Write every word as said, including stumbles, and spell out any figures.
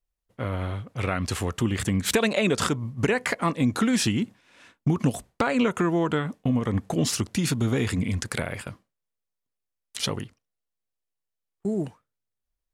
uh, ruimte voor toelichting. Stelling één. Het gebrek aan inclusie moet nog pijnlijker worden om er een constructieve beweging in te krijgen. Zoe. Oeh.